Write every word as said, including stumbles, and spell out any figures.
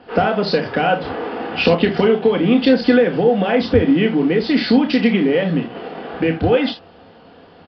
Estava cercado, só que foi o Corinthians que levou mais perigo nesse chute de Guilherme. Depois...